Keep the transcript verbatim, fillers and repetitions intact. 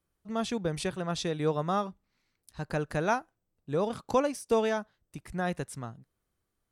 משהו בהמשך למה שאליאור אמר, הכלכלה לאורך כל ההיסטוריה תקנה את עצמה.